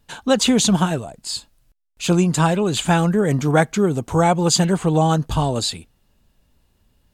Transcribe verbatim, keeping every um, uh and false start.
Let's hear some highlights. Shaleen Title is founder and director of the Parabola Center for Law and Policy.